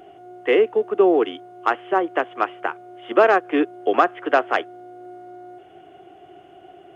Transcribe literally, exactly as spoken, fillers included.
定刻通り発車いたしました。しばらくお待ちください。